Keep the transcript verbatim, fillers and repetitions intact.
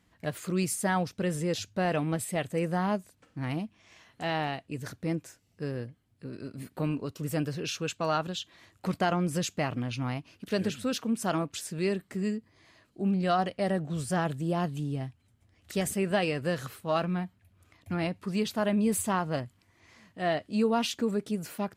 a fruição, os prazeres para uma certa idade, não é? Uh, e de repente, uh, uh, como, utilizando as suas palavras, cortaram-nos as pernas, não é? E portanto Sim. as pessoas começaram a perceber que o melhor era gozar dia a dia, que essa ideia da reforma, não é, podia estar ameaçada. Uh, e eu acho que houve aqui, de facto,